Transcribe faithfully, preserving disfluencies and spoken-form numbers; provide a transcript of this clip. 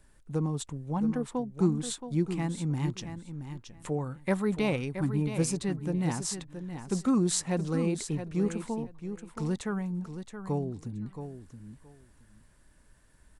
the most wonderful goose you can imagine. For every day when he visited the nest, the goose had laid a beautiful, glittering, golden